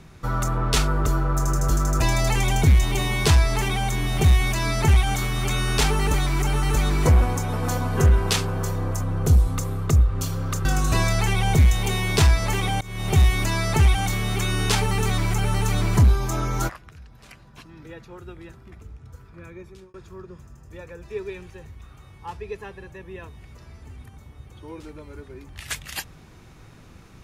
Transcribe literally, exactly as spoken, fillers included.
छोड़ दो भैया, भैया आगे से मुझे छोड़ दो भैया, गलती हो गई हमसे, आप ही के साथ रहते भैया, छोड़ देता मेरे भाई।